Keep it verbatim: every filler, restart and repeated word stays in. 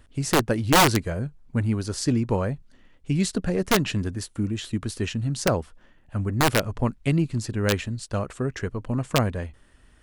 He said that years ago, when he was a silly boy, he used to pay attention to this foolish superstition himself, and would never upon any consideration start for a trip upon a Friday.